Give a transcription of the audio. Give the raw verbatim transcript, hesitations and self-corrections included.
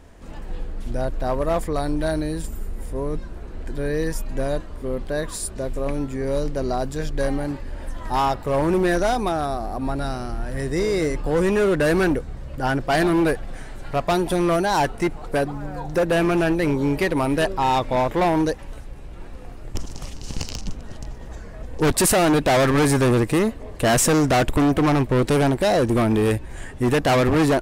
The Tower of London is fortress that protects the crown jewel, the largest diamond. ఆ crown మీద మన ఇది Kohinoor diamond దానిపైన ఉంది. ప్రపంచంలోనే అతి పెద్ద డైమండ్ అంటే ఇంకేటి మందే ఆ కోటలో ఉంది. వచ్చేసామండి టవర్ బ్రిడ్జ్ దగ్గరికి. క్యాసిల్ దాటుకుంటూ మనం పోతే కనుక ఇదిగోండి ఇదే టవర్ బ్రిడ్జ్.